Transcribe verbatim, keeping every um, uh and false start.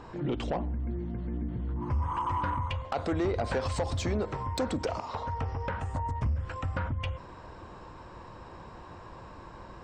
Le trois. Appelé à faire fortune tôt ou tard.